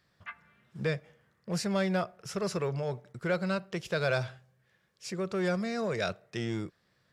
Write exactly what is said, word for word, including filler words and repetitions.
でおしまいな、そろそろもう暗くなってきたから仕事辞めようやっていう